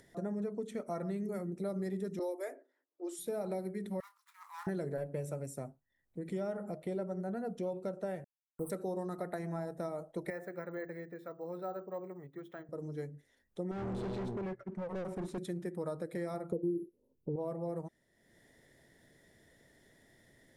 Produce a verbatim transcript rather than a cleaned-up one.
ना मुझे कुछ अर्निंग, मतलब मेरी जो जॉब है उससे अलग भी थोड़ा आने लग रहा है पैसा वैसा। क्योंकि यार अकेला बंदा ना जब जॉब करता है, जैसे कोरोना का टाइम आया था तो कैसे घर बैठ गए थे सब, बहुत ज्यादा प्रॉब्लम हुई थी उस टाइम पर मुझे। तो मैं उसी चीज को लेकर थोड़ा फिर से चिंतित हो रहा था कि यार कभी वॉर वॉर